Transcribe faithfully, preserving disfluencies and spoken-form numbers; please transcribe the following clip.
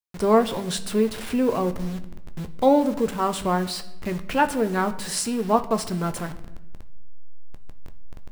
Doors on the street flew open. All the good housewives came clattering out to see what was the matter.